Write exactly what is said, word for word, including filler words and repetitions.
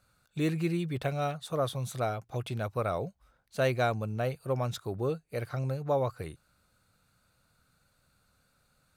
लिरगिरि बिथाङा सरासनस्रा भावथिनाफोराव जायगा मोननाय रमान्सखौबो एरखांनो बावाखै।